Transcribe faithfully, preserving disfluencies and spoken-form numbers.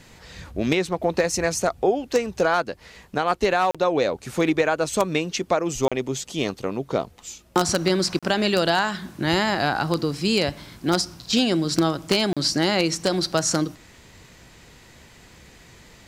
O mesmo acontece nesta outra entrada, na lateral da U E L, que foi liberada somente para os ônibus que entram no campus. Nós sabemos que para melhorar, né, a, a rodovia, nós tínhamos, nós temos, né, estamos passando...